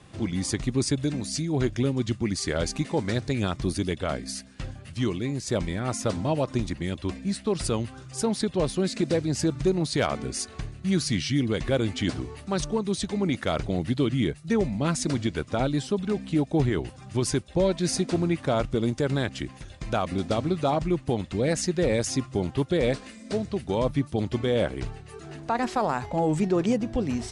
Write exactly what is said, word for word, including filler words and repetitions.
Polícia que você denuncia ou reclama de policiais que cometem atos ilegais. Violência, ameaça, mau atendimento, extorsão são situações que devem ser denunciadas. E o sigilo é garantido. Mas quando se comunicar com a ouvidoria, dê o máximo de detalhes sobre o que ocorreu. Você pode se comunicar pela internet w w w ponto s d s ponto p e ponto gov ponto b r. Para falar com a Ouvidoria de Polícia